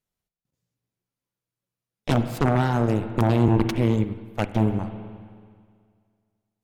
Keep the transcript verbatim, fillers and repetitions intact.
In Somali, the name became Faduma.